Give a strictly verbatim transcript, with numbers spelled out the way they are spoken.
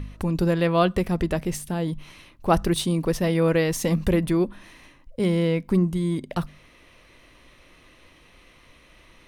appunto delle volte capita che stai quattro, cinque, sei ore sempre giù, e quindi a